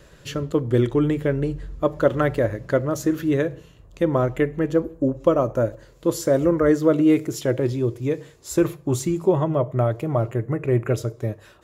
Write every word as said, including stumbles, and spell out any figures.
तो बिल्कुल नहीं करनी। अब करना क्या है, करना सिर्फ ये है कि मार्केट में जब ऊपर आता है तो सेल ऑन राइज वाली एक स्ट्रेटजी होती है, सिर्फ उसी को हम अपना के मार्केट में ट्रेड कर सकते हैं।